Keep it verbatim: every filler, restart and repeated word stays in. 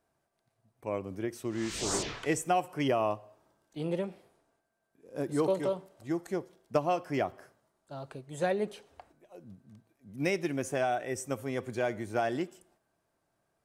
Pardon, direkt soruyu soruyorum. Esnaf kıyağı. İndirim. Ee, yok yok. Yok yok. Daha kıyak. Daha kıyak. Güzellik. Nedir mesela esnafın yapacağı güzellik?